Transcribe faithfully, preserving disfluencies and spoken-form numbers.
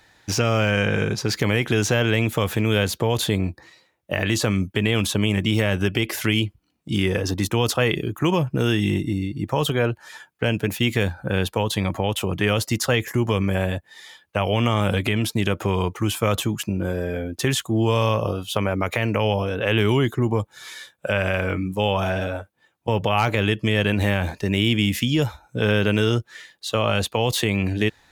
så, øh, så skal man ikke lede særlig længe for at finde ud af, at Sporting er ligesom benævnt som en af de her The Big Three, i, altså de store tre klubber nede i, i, i Portugal, blandt Benfica, Sporting og Porto. Det er også de tre klubber, med, der runder gennemsnitter på plus fyrre tusind øh, tilskuere, og som er markant over alle øvrige klubber, øh, hvor, øh, hvor Braga er lidt mere den her, den evige fire øh, dernede. Så er Sporting lidt